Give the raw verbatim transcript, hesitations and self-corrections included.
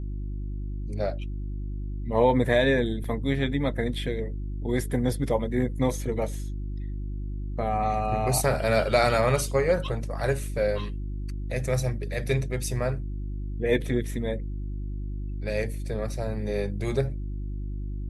لا. ما هو متهيألي الفنكوشة دي ما كانتش وسط الناس بتوع مدينة نصر بس. ف بص انا، لا انا وانا صغير كنت عارف، آم، لعبت مثلا، لعبت انت بيبسي مان؟ لعبت بيبسي مان. لعبت مثلا الدودة.